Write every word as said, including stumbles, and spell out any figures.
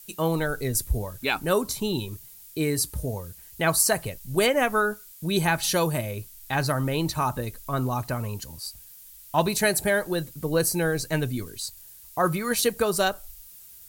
owner is poor. Yeah. No team is poor. Now, second, whenever we have Shohei as our main topic on Locked On Angels, I'll be transparent with the listeners and the viewers. Our viewership goes up.